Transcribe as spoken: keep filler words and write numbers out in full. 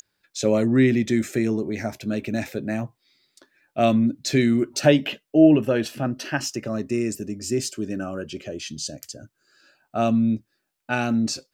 So I really do feel that we have to make an effort now um, to take all of those fantastic ideas that exist within our education sector um, and